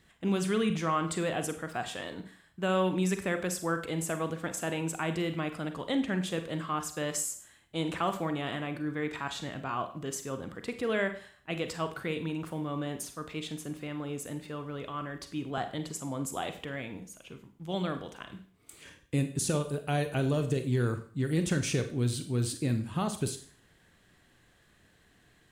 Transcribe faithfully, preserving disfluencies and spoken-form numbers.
and was really drawn to it as a profession. Though music therapists work in several different settings, I did my clinical internship in hospice in California, and I grew very passionate about this field in particular. I get to help create meaningful moments for patients and families and feel really honored to be let into someone's life during such a vulnerable time. And so I, I love that your your internship was was in hospice.